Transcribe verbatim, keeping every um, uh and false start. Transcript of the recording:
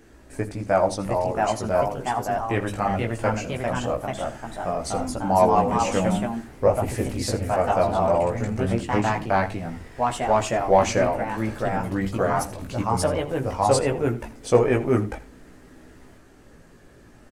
fifty thousand dollars for that every time an infection comes up. Uh, some so modeling has shown roughly fifty thousand, seventy-five thousand dollars to bring the patient back in, wash out, wash out, wash out recraft, recraft, keep them, so it would, so it would, so it would